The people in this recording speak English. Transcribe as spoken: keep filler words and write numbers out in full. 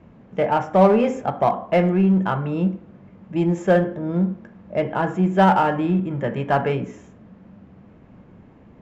there are stories about Amrin Amin Vincent Ng and Aziza Ali in the database